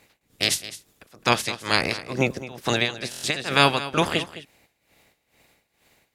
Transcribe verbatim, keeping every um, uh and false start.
is fantastisch, maar is ook niet de top van de wereld. Dus er zitten wel wat ploegjes